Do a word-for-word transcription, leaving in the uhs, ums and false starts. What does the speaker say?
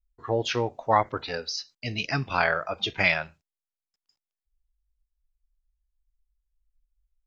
agricultural cooperatives in the Empire of Japan.